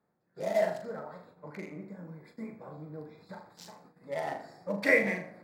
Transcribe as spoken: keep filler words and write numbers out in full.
Yeah, that's good. I like it. Okay, anytime we stay, buddy, you know she's up to something. Yes. Okay, man.